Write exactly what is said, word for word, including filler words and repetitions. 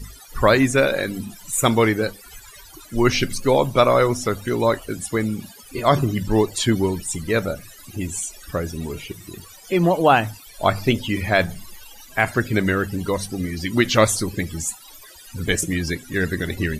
praiser and somebody that worships God, but I also feel like it's when I think he brought two worlds together, his praise and worship here. In what way? I think you had African American gospel music, which I still think is the best music you're ever going to hear in